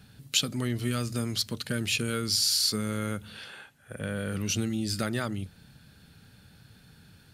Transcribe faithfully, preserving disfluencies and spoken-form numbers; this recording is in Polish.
Przed moim wyjazdem spotkałem się z e, e, różnymi zdaniami.